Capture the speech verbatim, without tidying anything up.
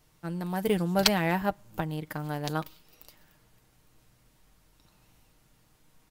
அந்த மாதிரி ரொம்பவே அழகாக பண்ணியிருக்காங்க அதெல்லாம்.